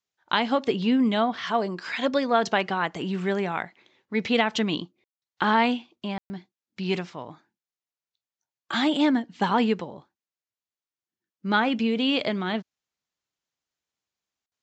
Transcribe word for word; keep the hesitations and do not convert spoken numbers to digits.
I hope that you know how incredibly loved by God that you really are. Repeat after me. I am beautiful. I am valuable. My beauty and my